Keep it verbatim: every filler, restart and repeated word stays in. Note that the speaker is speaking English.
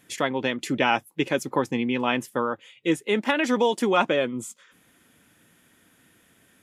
strangled him to death because, of course, the Nemean Lion's fur is impenetrable to weapons.